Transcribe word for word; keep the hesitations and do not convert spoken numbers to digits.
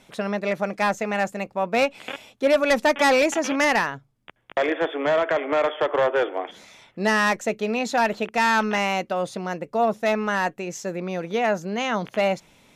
Ξανά τηλεφωνικά σήμερα στην εκπομπή. Κύριε Βουλευτά, καλή σας ημέρα. Καλή σας ημέρα, καλημέρα στους ακροατές μας. Να ξεκινήσω αρχικά με το σημαντικό θέμα της δημιουργίας νέων θέσεων